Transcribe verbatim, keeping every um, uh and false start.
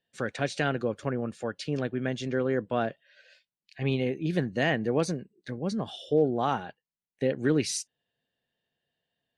for a touchdown to go up twenty-one fourteen, like we mentioned earlier. But I mean, it, even then, there wasn't there wasn't a whole lot that really